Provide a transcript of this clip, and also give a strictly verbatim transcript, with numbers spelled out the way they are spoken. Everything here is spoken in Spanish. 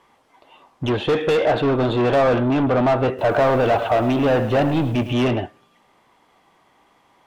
Giuseppe ha sido considerado el miembro más destacado de la familia Gianni Bibbiena.